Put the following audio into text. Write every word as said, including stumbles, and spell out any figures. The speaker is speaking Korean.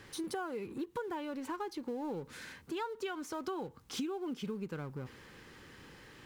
진짜 이쁜 다이어리 사가지고 띄엄띄엄 써도 기록은 기록이더라고요.